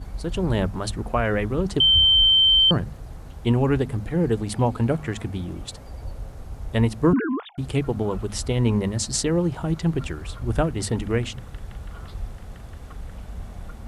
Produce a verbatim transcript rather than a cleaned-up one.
Such a lamp must require a relative current in order that comparatively small conductors could be used, and its burden must be capable of withstanding the necessarily high temperatures without disintegration.